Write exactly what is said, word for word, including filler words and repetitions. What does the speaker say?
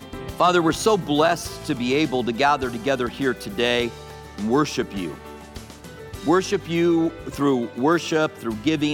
Father, we're so blessed to be able to gather together here today and worship you. Worship you through worship, through giving,